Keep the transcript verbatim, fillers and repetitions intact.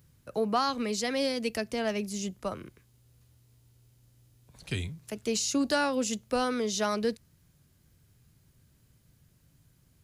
au bar, mais jamais des cocktails avec du jus de pomme. OK. Fait que tes shooters au jus de pomme, j'en doute.